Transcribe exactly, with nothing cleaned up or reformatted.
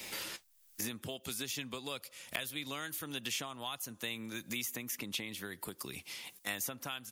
is in pole position. But look, as we learned from the Deshaun Watson thing, th- these things can change very quickly. And sometimes